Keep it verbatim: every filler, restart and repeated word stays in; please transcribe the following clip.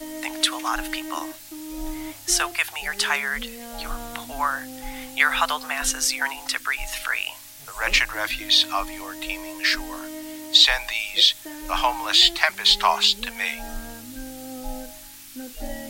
think to a lot of people. So give me your tired, your poor, your huddled masses yearning to breathe free. The wretched refuse of your teeming shore. Send these, the homeless tempest-tossed, to me.